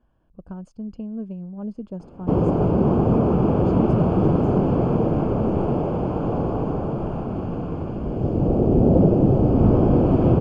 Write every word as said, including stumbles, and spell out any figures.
but Constantine Levine wanted to justify himself.